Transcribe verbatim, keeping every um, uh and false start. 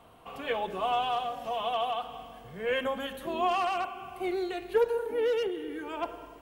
Teodata, che nobeltà, che leggiadria,